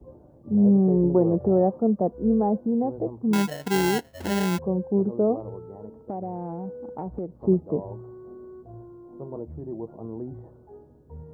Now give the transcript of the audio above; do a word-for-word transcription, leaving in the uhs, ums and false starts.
Mm, bueno, te voy a contar. Imagínate que me inscribí en un concurso para hacer chistes.